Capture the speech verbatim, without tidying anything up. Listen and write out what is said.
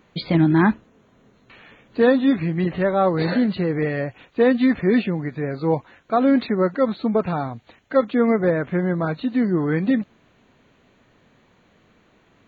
있으나 전주 비미 태가 외진 체배 전주 표시용이 돼서 갈룬치와 급 숨바타 급 중업에 표면만 지도기 원팀